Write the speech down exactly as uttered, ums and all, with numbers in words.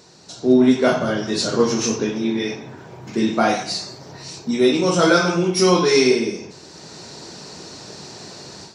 públicas para el desarrollo sostenible del país. Y venimos hablando mucho de